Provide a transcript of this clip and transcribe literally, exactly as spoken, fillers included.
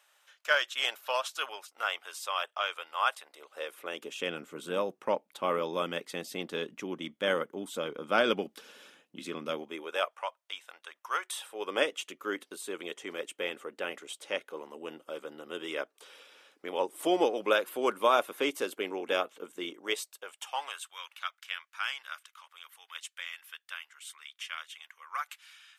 Coach Ian Foster will name his side overnight, and he'll have flanker Shannon Frizzell, prop Tyrell Lomax and centre Geordie Barrett also available. New Zealand, though, will be without prop Ethan de Groot for the match. De Groot is serving a two-match ban for a dangerous tackle on the win over Namibia. Meanwhile, former All Black forward Vaea Fifita has been ruled out of the rest of Tonga's World Cup campaign after copping a four-match ban for dangerously charging into a ruck.